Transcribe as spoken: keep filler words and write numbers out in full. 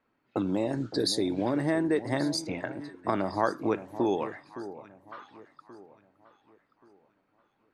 A man does a one-handed handstand on a hardwood floor.